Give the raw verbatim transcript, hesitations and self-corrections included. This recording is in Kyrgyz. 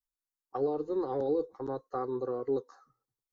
Алардын абалы канааттандырарлык.